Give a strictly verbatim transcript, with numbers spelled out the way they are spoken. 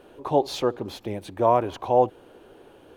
difficult circumstance God has called